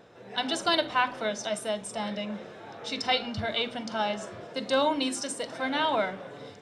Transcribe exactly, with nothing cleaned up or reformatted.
I'm just going to pack first, I said, standing. She tightened her apron ties. The dough needs to sit for an hour.